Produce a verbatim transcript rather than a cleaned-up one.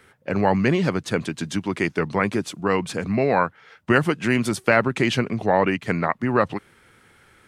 And while many have attempted to duplicate their blankets, robes, and more, Barefoot Dreams' fabrication and quality cannot be replicated.